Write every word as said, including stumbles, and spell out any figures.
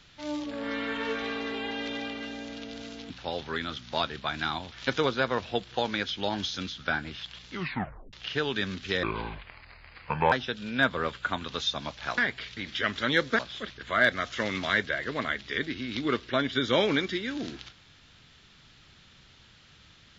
Paul Verena's body by now. If there was ever hope for me, it's long since vanished. You should killed him, Pierre. And I should never have come to the Summer Palace. Back. He jumped on your back. But if I had not thrown my dagger when I did, he, he would have plunged his own into you.